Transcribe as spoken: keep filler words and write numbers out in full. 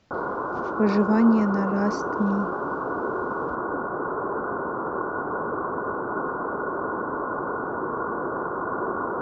выживание на rust ми